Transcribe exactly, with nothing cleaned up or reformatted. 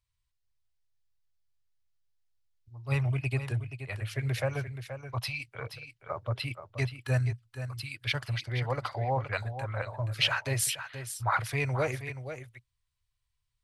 والله ممل جدا، يعني الفيلم فعلا بطيء، بطيء جدا، بطيء بشكل مش طبيعي. بقول لك حوار، يعني انت ما انت مفيش احداث، هم حرفيا واقف